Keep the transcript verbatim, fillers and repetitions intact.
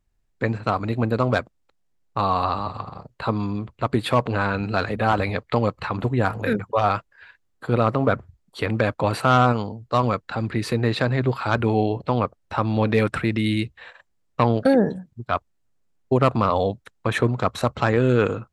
เป็นสถาปนิกมันจะต้องแบบอ่าทำรับผิดชอบงานหลายๆด้านอะไรเงี้ยต้องแบบทำทุกอย่างเลยแบบว่าคือเราต้องแบบเขียนแบบก่อสร้างต้องแบบทำ พรีเซนเทชัน ให้ลูกค้าดูต้องแบบทำโมเดล ทรี ดี ต้องอืมกับผู้รับเหมาประชุมกับซัพพลายเออร์